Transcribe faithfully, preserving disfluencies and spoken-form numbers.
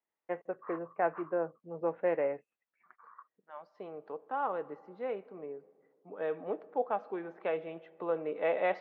essas coisas que a vida nos oferece. Não, sim, total, é desse jeito mesmo. É muito poucas coisas que a gente plane é é